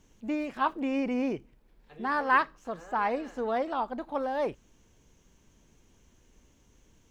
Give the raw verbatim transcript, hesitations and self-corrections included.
ดีครับดีดีน่ารักสดใสสวยหล่อกันทุกคนเลย